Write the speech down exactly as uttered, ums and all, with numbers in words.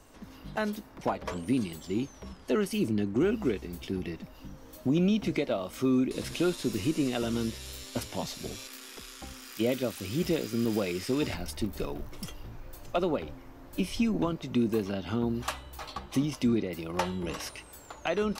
And quite conveniently, there is even a grill grid included. We need to get our food as close to the heating element as possible. The edge of the heater is in the way, so it has to go. By the way, if you want to do this at home, please do it at your own risk. I don't